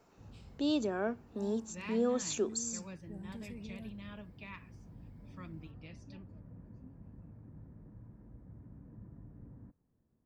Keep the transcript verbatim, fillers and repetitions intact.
Peter needs That new night, there shoes. was another jetting out of gas from the distant